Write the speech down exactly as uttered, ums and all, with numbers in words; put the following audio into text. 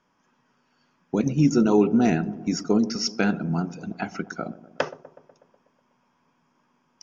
When he's an old man, he's going to spend a month in Africa.